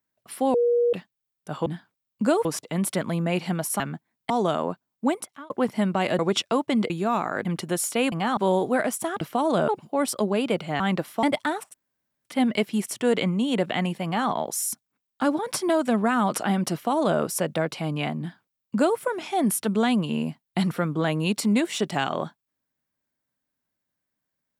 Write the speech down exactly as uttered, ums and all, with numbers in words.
Forward, the host. Ghost instantly made him a sign. Follow. Went out with him by a door which opened a yard him to the stable apple where a sad followed horse awaited him behind a fall and asked him if he stood in need of anything else. I want to know the route I am to follow, said D'Artagnan. Go from hence to Blangy, and from Blangy to Neufchâtel.